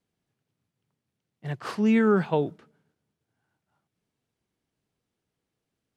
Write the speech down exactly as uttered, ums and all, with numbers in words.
and a clearer hope.